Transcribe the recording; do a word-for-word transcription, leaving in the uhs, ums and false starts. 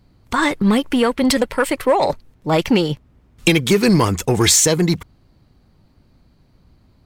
but might be open to the perfect role, like me. In a given month, over seventy